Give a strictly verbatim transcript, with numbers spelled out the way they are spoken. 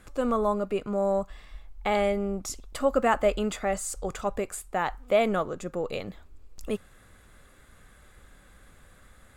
them along a bit more and talk about their interests or topics that they're knowledgeable in.